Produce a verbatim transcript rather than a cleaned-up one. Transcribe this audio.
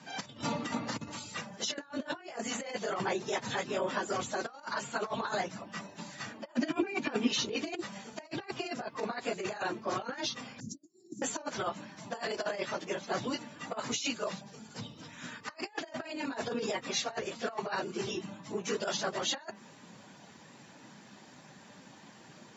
شنونده های عزیز درامه یک‌هریه و هزار صدا، السلام علیکم. در درامه قبلی شنیدید طیبه که به کمک دیگر همکارانش فساد را در اداره خود گرفته بود و خوشی گفت اگر در بین مردم یک کشور احترام و همدلی وجود داشته باشد